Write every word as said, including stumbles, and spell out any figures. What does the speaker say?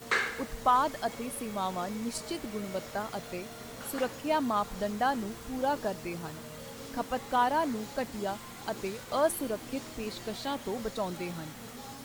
ਉਤਪਾਦ ਅਤੇ ਸੇਵਾਵਾਂ ਨਿਸ਼ਚਿਤ ਗੁਣਵੱਤਾ ਅਤੇ ਸੁਰੱਖਿਆ ਮਾਪਦੰਡਾਂ ਨੂੰ ਪੂਰਾ ਕਰਦੇ ਹਨ, ਖਪਤਕਾਰਾਂ ਨੂੰ ਘਟੀਆ ਅਤੇ ਅਸੁਰੱਖਿਅਤ ਪੇਸ਼ਕਸ਼ਾਂ ਤੋਂ ਬਚਾਉਂਦੇ ਹਨ।